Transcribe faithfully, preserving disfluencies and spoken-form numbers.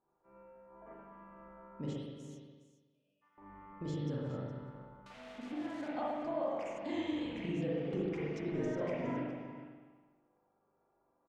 Missions. Missions are fun. Of course. He's addicted to the song.